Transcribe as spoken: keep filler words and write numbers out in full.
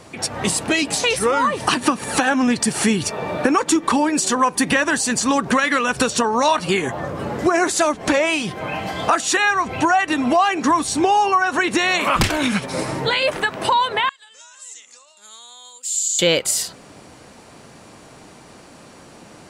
He speaks He's truth. Right. I've a family to feed, and not two coins to rub together since Lord Gregor left us to rot here. Where's our pay? Our share of bread and wine grows smaller every day. Leave the poor man alone. Oh, shit.